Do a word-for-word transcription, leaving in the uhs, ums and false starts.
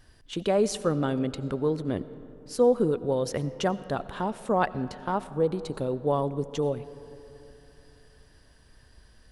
She gazed for a moment in bewilderment, saw who it was, and jumped up, half frightened, half ready to go wild with joy.